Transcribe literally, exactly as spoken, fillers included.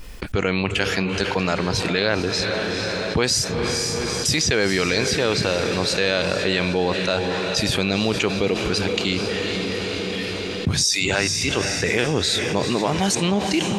pero hay mucha gente con armas ilegales, pues sí se ve violencia, o sea, no sé, allá en Bogotá sí suena mucho, pero pues aquí, pues sí hay tiroteos, no, no, no, no tiros.